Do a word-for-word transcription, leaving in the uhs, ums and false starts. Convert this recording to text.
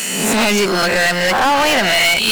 As you look at him, you're like, oh, wait a minute,